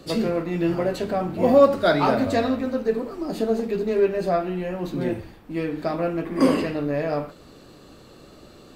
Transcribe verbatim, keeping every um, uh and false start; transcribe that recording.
बकरवटी ने बड़ा अच्छा काम किया, बहुत कारीगर। आपके चैनल के अंदर देखो ना माशाल्लाह से कितनी अवेयरनेस आ गई है, उसमें ये कामरान नकवी का चैनल है, आप